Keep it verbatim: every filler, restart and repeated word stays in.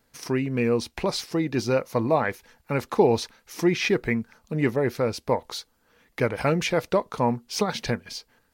free meals plus free dessert for life, and of course, free shipping on your very first box. Go to homechef.com slash tennis.